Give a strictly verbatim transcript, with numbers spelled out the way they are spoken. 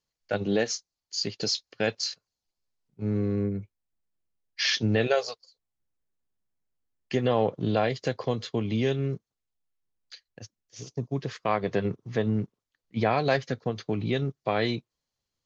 dann lässt sich das Brett mh, schneller, so, genau, leichter kontrollieren. Das, das ist eine gute Frage, denn wenn, ja, leichter kontrollieren bei